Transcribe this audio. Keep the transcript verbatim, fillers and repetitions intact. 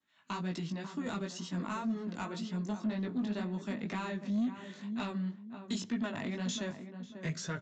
Arbeite ich in der Früh, arbeite ich am Abend, arbeite ich am Wochenende, unter der Woche, egal wie. Ähm, ich bin mein eigener Chef. Exakt.